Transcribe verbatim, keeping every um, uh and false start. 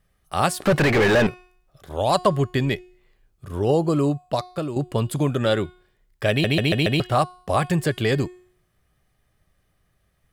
ఆస్పత్రికి వెళ్ళాను, రోత పుట్టింది. రోగులు పక్కలు పంచుకుంటున్నారు, కనీస భద్రత పాటించట్లేదు.